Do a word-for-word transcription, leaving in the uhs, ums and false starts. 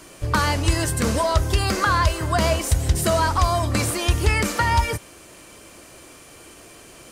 I'm used to walking my ways, so I always seek His face.